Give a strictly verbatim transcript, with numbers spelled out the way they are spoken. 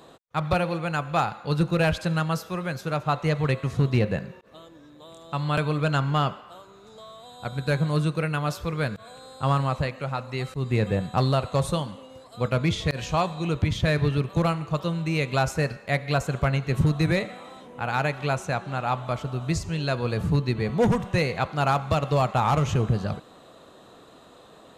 আব্বারে বলবেন আব্বা ওযু করে আসছেন নামাজ পড়বেন, সূরা ফাতিহা পড়ে একটু ফু দিয়ে দেন। আম্মারে বলবেন আম্মা আপনি তো এখন ওযু করে নামাজ পড়বেন, আমার মাথায় একটু হাত দিয়ে ফু দিয়ে দেন। আল্লাহর কসম গোটা বিশ্বের সবগুলো পীর সাহেব হুজুর কোরআন খতম দিয়ে গ্লাসের এক গ্লাসের পানিতে ফু দিবে, আর আরেক গ্লাসে আপনার আব্বা শুধু বিসমিল্লাহ বলে ফু দিবে, মুহূর্তে আপনার আব্বার দোয়াটা আরশে উঠে যাবে।